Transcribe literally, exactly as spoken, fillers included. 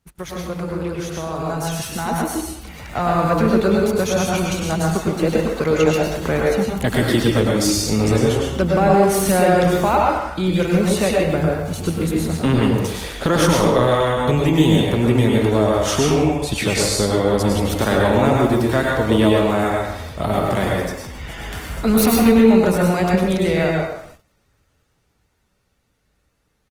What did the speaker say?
В прошлом году говорили, что нас шестнадцать. В этом году нас тоже шестнадцать факультетов, которые участвуют в проекте. А какие добавились? Назовешь? Добавился юрфак и вернулся ИБ, Институт бизнеса. Угу. Хорошо. Пандемия. Пандемия была шум. Сейчас, возможно, вторая волна будет. Как повлияла на проект? Ну, самым любимым образом мы отменили